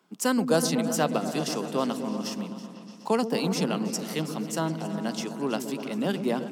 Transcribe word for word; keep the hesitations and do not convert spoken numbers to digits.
חמצן הוא גז שנמצא באוויר שאותו אנחנו נושמים. כל התאים שלנו צריכים חמצן על מנת שיוכלו להפיק אנרגיה